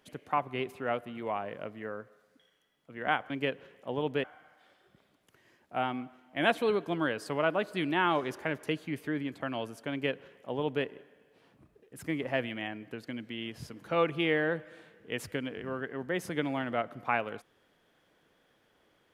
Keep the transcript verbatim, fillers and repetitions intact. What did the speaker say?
to propagate throughout the U I of your, of your app and get a little bit. Um, and that's really what Glimmer is. So what I'd like to do now is kind of take you through the internals. It's going to get a little bit, it's going to get heavy, man. There's going to be some code here. It's going to, we're, we're basically going to learn about compilers.